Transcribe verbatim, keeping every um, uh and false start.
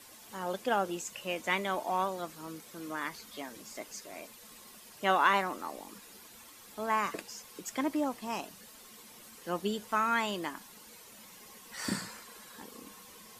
Wow, look at all these kids. I know all of them from last year in the sixth grade. Yo, I don't know them. Relax. It's gonna be okay. You'll be fine.